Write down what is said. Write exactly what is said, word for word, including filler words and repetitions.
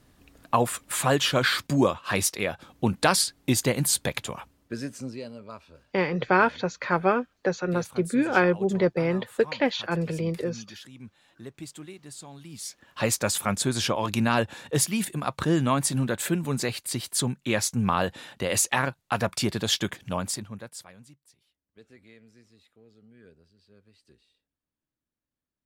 Auf falscher Spur heißt er. Und das ist der Inspektor. Besitzen Sie eine Waffe? Er entwarf das Cover, das an das Debütalbum der Band The Clash angelehnt ist. Le Pistolet de Senlis heißt das französische Original. Es lief im April neunzehnhundertfünfundsechzig zum ersten Mal. Der S R adaptierte das Stück neunzehnhundertzweiundsiebzig. Bitte geben Sie sich große Mühe, das ist sehr wichtig.